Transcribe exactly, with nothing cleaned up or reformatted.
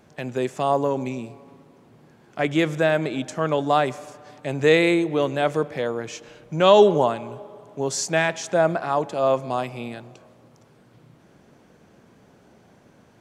and they follow me. I give them eternal life, and they will never perish. No one will snatch them out of my hand.